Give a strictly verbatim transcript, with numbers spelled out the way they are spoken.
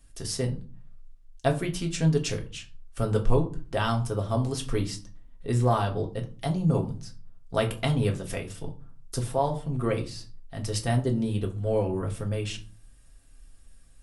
to sin. Every teacher in the church, from the Pope down to the humblest priest, is liable at any moment, like any of the faithful, to fall from grace and to stand in need of moral reformation.